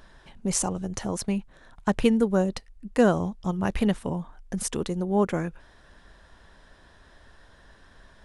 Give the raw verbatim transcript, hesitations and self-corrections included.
Miss Sullivan tells me, I pinned the word girl on my pinafore and stood in the wardrobe.